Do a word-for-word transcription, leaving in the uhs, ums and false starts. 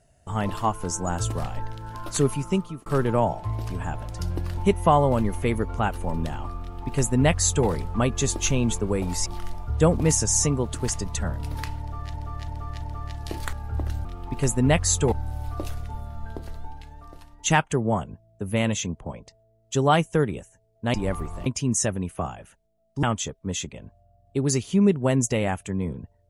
behind Hoffa's last ride. So if you think you've heard it all, you haven't. Hit follow on your favorite platform now, because the next story might just change the way you see it. Don't miss a single twisted turn. Because the next story... Chapter one, The Vanishing Point. July thirtieth, nineteen seventy-five. Blue Township, Michigan. It was a humid Wednesday afternoon,